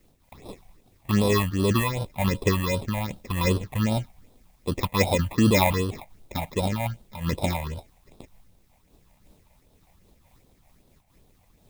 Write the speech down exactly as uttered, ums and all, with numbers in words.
In the video, on the previous night to visit me, the couple had two daughters, Tatiana and Natalia.